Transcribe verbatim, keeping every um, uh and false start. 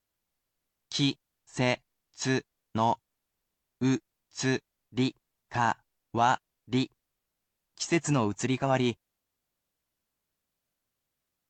きせつのうつりかわり。季節の移り変わり。